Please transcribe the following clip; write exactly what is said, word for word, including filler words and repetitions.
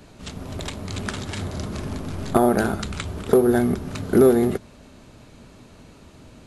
Ahora doblan loading.